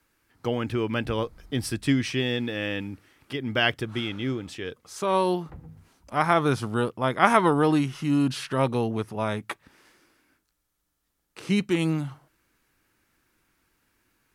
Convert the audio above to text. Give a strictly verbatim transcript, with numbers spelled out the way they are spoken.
going to a mental institution and getting back to being you and shit? So I have this real, like, I have a really huge struggle with, like, keeping